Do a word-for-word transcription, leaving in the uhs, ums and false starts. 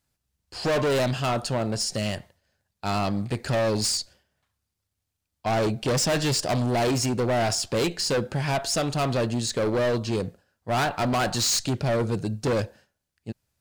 probably am hard to understand um, because I guess I just, I'm lazy the way I speak. So perhaps sometimes I just go, well, Jim, right? I might just skip over the duh. You know,